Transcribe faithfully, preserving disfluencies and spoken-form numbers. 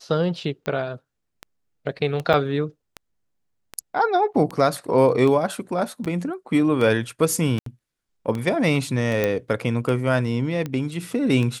Interessante pra, pra quem nunca viu. Ah, não, pô, o clássico, ó, eu acho o clássico bem tranquilo, velho. Tipo assim, obviamente, né? Pra quem nunca viu anime, é bem diferente.